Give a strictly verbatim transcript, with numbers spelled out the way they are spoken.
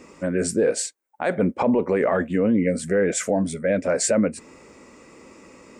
and is this. I've been publicly arguing against various forms of anti-Semitism